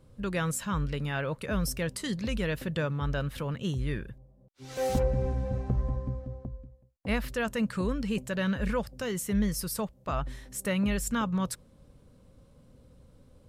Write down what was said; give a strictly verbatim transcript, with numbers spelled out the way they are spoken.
Erdogans handlingar och önskar tydligare fördömanden från E U. Efter att en kund hittade en råtta i sin misosoppa stänger snabbmats